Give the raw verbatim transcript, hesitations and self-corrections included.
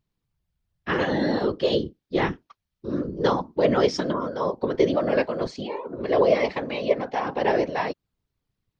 Ah, ok, ya. Mm, No, bueno, eso no, no, como te digo, no la conocía. Me la voy a dejarme ahí anotada para verla.